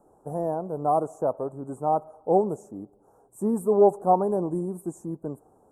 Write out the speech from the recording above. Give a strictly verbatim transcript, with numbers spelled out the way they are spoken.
hand and not a shepherd, who does not own the sheep, sees the wolf coming and leaves the sheep in